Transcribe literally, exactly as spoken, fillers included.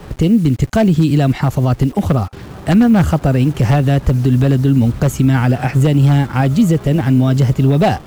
بانتقاله إلى محافظات أخرى. أمام خطر كهذا تبدو البلد المنقسمة على أحزانها عاجزة عن مواجهة الوباء،